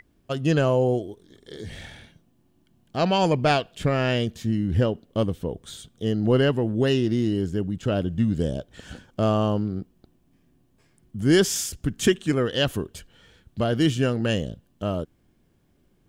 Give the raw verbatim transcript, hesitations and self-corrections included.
uh, you know, I'm all about trying to help other folks in whatever way it is that we try to do that. Um, this particular effort by this young man, uh,